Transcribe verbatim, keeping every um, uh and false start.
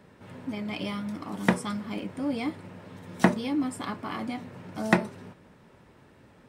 nenek yang orang Shanghai itu ya, dia masak apa aja, uh,